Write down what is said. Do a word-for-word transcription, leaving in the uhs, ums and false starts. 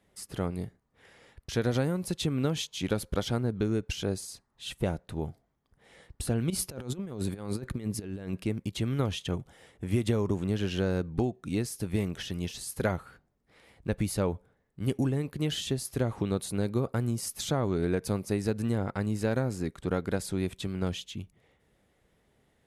stronie. Przerażające ciemności rozpraszane były przez światło. Psalmista rozumiał związek między lękiem i ciemnością. Wiedział również, że Bóg jest większy niż strach. Napisał: nie ulękniesz się strachu nocnego, ani strzały lecącej za dnia, ani zarazy, która grasuje w ciemności.